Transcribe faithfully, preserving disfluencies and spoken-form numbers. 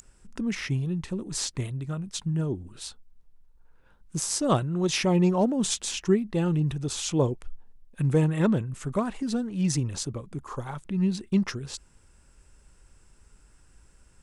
the machine until it was standing on its nose. The sun was shining almost straight down into the slope, and Van Emmon forgot his uneasiness about the craft in his interest